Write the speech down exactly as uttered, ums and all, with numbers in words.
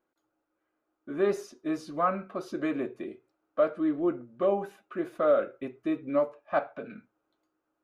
This is one possibility, but we would both prefer it did not happen.